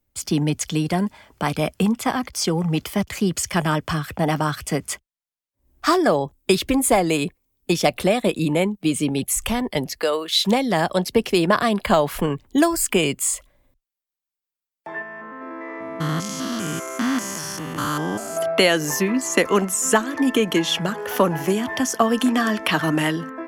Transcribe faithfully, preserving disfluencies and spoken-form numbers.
Teammitgliedern bei der Interaktion mit Vertriebskanalpartnern erwartet. Hallo, ich bin Sally. Ich erkläre Ihnen, wie Sie mit Scan and Go schneller und bequemer einkaufen. Los geht's! Der süße und sahnige Geschmack von Werthers Originalkaramell.